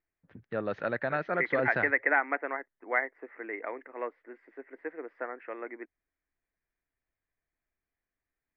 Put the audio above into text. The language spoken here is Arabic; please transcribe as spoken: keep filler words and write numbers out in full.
يلا اسالك، انا اسالك كده سؤال كده سهل. كده كده عامة، واحد واحد صفر ليه، او انت خلاص لسه صفر صفر، بس انا ان شاء الله اجيب